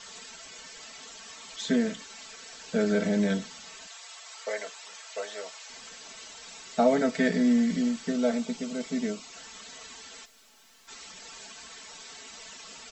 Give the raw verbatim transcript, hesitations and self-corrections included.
Sí, debe ser genial. Bueno, pues yo. Ah, bueno, que, y, y que la gente que prefirió.